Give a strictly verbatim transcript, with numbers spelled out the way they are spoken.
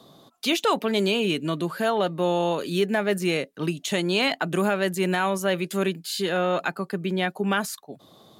Tiež to úplne nie je jednoduché, lebo jedna vec je líčenie a druhá vec je naozaj vytvoriť e, ako keby nejakú masku.